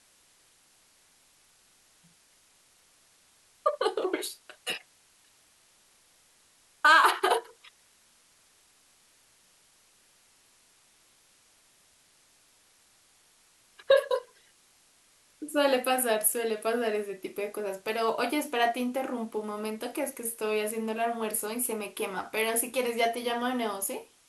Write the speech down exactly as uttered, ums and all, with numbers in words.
Uy. Ah. Suele pasar, suele pasar ese tipo de cosas. Pero oye, espera, te interrumpo un momento, que es que estoy haciendo el almuerzo y se me quema. Pero si quieres ya te llamo de nuevo, ¿sí?